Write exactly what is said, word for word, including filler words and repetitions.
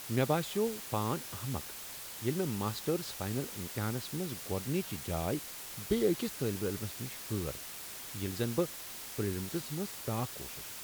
مےٚ باسیوو پان احمق ییٚلہ مےٚ ماسٹٲرس فاینل امتحانس منٛز گۄڈنچ جاے بیٚیہ أکس طٲلب علمس نش ہٲر ییٚلہ زن بہٕ پریلمنرین منٛز طاق اوسس۔